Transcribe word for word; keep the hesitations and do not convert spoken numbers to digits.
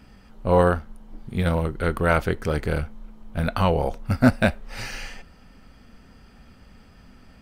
or, you know, a, a graphic like a an owl.